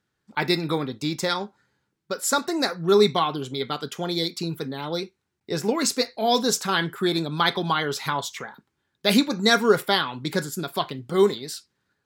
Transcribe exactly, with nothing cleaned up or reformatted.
I didn't go into detail, but something that really bothers me about the twenty eighteen finale is Laurie spent all this time creating a Michael Myers house trap that he would never have found because it's in the fucking boonies.